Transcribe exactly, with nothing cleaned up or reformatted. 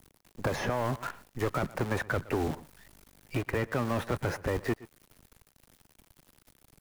D'això jo capto més que tu, i crec que el nostre festeig